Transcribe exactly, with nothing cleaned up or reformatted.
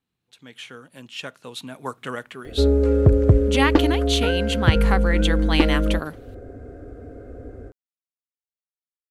to make sure and check those network directories. Jack, can I change my coverage or plan after